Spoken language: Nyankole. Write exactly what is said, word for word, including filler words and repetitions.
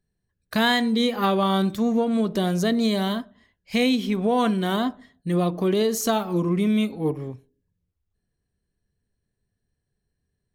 Kandi abantu b'omu Tanzania haihi boona nibakoresa orurimi oru.